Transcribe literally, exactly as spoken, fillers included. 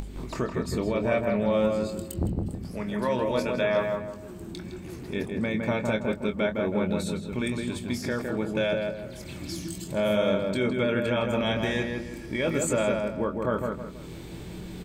crooked. So what happened was, when you roll the window down, it made contact with the back of the window. So please just be careful with that. Uh, do a better job than I did. The other side worked perfect.